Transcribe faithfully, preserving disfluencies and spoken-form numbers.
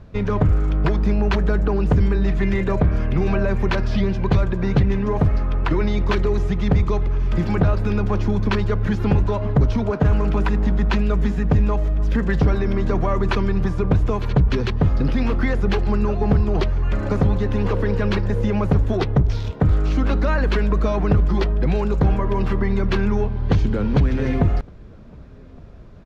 it up. Who think me would have done, see me living it up. Know my life would have changed because the beginning rough. Unique or those Ziggy big up. If my dogs don't never true to me, a priest my God. But through a time when positivity no visit enough. Spiritually me a war with some invisible stuff. Yeah, them think me crazy but me know what me know. Cause who you think a friend can be the same as a foe? Shoulda call a friend because we no grow. Them only come around to bring you below. You shoulda known you.